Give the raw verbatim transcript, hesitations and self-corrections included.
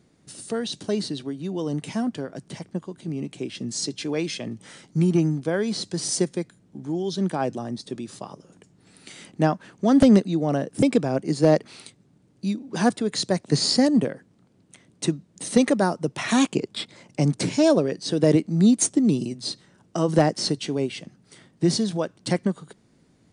first places where you will encounter a technical communications situation needing very specific rules and guidelines to be followed. Now, one thing that you want to think about is that you have to expect the sender to think about the package and tailor it so that it meets the needs of that situation. This is what technical